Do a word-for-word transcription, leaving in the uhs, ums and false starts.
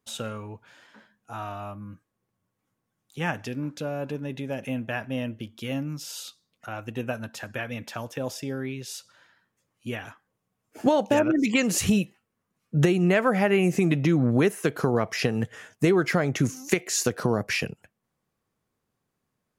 So, um, yeah, didn't uh, didn't they do that in Batman Begins? Uh, they did that in the t- Batman Telltale series. Yeah. Well, Batman yeah, Begins, he they never had anything to do with the corruption. They were trying to fix the corruption.